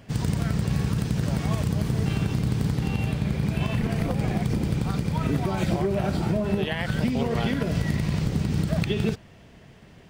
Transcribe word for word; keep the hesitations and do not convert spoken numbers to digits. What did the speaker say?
We've got your last opponent, Team Marquita.